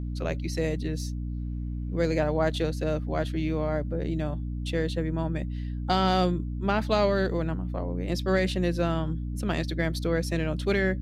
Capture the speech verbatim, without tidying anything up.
So like you said, just really got to watch yourself, watch where you are, but, you know, cherish every moment. Um, my flower, or not my flower, inspiration is um, it's on my Instagram story. I sent it on Twitter.